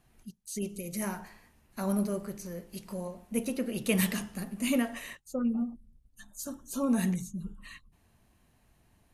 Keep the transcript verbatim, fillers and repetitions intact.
ついて、じゃあ青の洞窟行こう。で、結局行けなかったみたいな、そんな、そ、そうなんですよ。